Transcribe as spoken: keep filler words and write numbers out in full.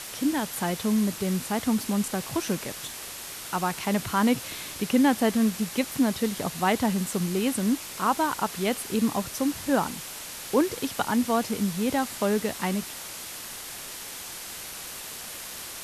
Kinderzeitung mit dem Zeitungsmonster Kruschel gibt. Aber keine Panik, die Kinderzeitung, die gibt's natürlich auch weiterhin zum Lesen, aber ab jetzt eben auch zum Hören. Und ich beantworte in jeder Folge eine